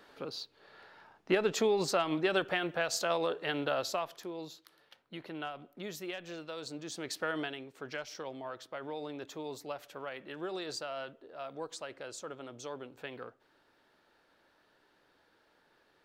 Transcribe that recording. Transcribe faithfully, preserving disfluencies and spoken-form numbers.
The other tools, um, the other pan pastel and uh, soft tools, you can uh, use the edges of those and do some experimenting for gestural marks by rolling the tools left to right. It really is, uh, uh, works like a sort of an absorbent finger.